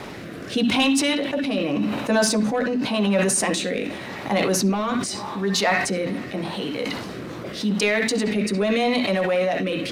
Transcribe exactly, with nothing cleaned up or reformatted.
He painted a painting, the most important painting of the century, and it was mocked, rejected, and hated. He dared to depict women in a way that made